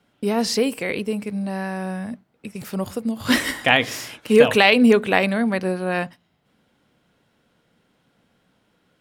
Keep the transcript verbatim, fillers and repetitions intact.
Ja, zeker. Ik denk, een, uh, ik denk vanochtend nog. Kijk. heel vertel. klein, heel klein hoor. Maar er, uh,